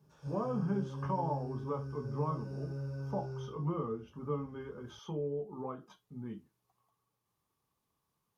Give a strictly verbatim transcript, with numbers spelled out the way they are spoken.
While his car was left undrivable, Fox emerged with only a sore right knee.